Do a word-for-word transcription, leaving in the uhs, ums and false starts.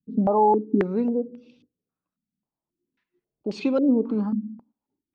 चारों ओर की रिंग किसकी बनी होती है?